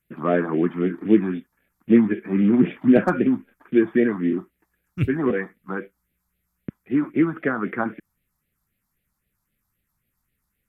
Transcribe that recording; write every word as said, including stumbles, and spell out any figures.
Vital, which was which is means nothing for this interview. But anyway, but he he was kind of a country